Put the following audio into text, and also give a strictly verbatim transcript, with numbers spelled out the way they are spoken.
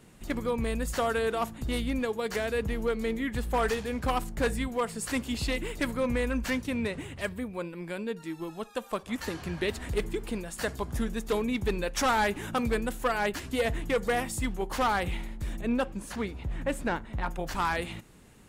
Here we go, man, it started off. Yeah, you know I gotta do it, man. You just farted and coughed cause you were some stinky shit. Here we go, man, I'm drinking it. Everyone, I'm gonna do it. What the fuck you thinking, bitch? If you cannot step up to this, don't even uh, try. I'm gonna fry, yeah, your ass, you will cry. And nothing sweet, it's not apple pie.